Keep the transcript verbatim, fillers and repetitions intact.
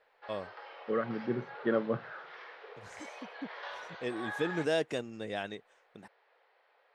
آه. وراح مدّي له سكينة في بطنه. ال الفيلم ده كان يعني من